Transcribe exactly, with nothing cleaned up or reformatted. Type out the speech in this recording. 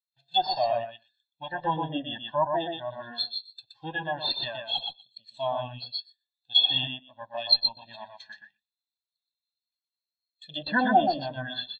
decide what are going to be the appropriate numbers to put in our sketch that defines the shape of our bicycle geometry. To determine these numbers,